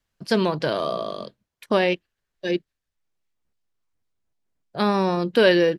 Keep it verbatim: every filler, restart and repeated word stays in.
这么的推推，嗯，对对